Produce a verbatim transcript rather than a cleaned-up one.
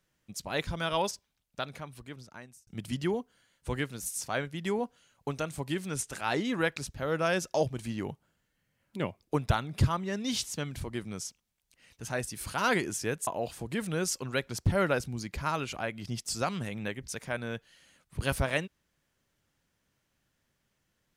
zwei kam heraus, dann kam Forgiveness eins mit Video, Forgiveness zwei mit Video und dann Forgiveness drei, Reckless Paradise, auch mit Video. Ja. Und dann kam ja nichts mehr mit Forgiveness. Das heißt, die Frage ist jetzt, auch Forgiveness und Reckless Paradise musikalisch eigentlich nicht zusammenhängen, da gibt es ja keine Referenz.